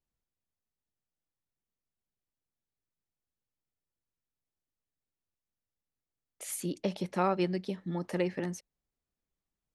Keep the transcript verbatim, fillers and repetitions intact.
Sí, es que estaba viendo que es mucha la diferencia.